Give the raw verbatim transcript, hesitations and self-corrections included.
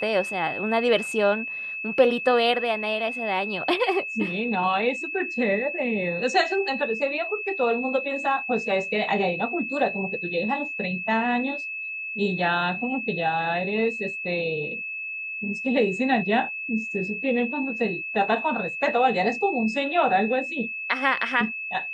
deporte, o sea, una diversión, un pelito verde, a nadie le hace daño. Sí, no, es súper chévere. O sea, eso me parece bien porque todo el mundo piensa, pues que es que allá hay una cultura, como que tú llegas a los treinta años y ya como que ya eres, este, ¿cómo es que le dicen allá? Usted eso tiene cuando se trata con respeto, ya eres como un señor, algo así. Ajá, ajá.